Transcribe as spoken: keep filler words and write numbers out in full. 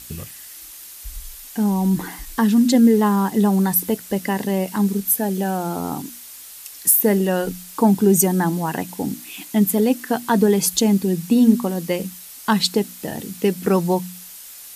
Um, ajungem la, la un aspect pe care am vrut să-l, să-l concluzionăm oarecum. Înțeleg că adolescentul, dincolo de așteptări, de provocări,